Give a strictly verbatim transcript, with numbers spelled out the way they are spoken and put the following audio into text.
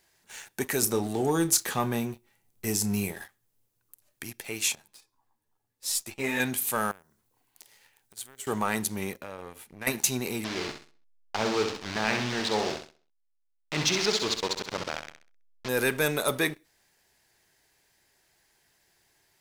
because the Lord's coming is near. Be patient. Stand firm. This verse reminds me of nineteen eighty-eight. I was nine years old, and Jesus was supposed to come back. It had been a big